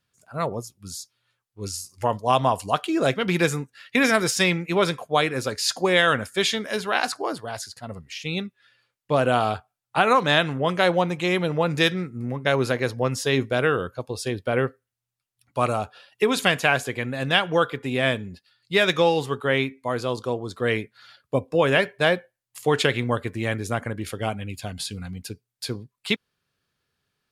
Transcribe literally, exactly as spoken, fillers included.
I don't know, was was was Varlamov lucky? Like maybe he doesn't he doesn't have the same. He wasn't quite as like square and efficient as Rask was. Rask is kind of a machine, but uh, I don't know, man. One guy won the game and one didn't, and one guy was, I guess, one save better or a couple of saves better. But uh, it was fantastic, and and that work at the end. Yeah, the goals were great. Barzal's goal was great, but boy, that that forechecking work at the end is not going to be forgotten anytime soon. I mean, to to keep